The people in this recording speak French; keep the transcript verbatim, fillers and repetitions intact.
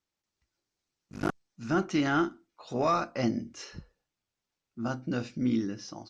vingt et un croix Hent, vingt-neuf mille cent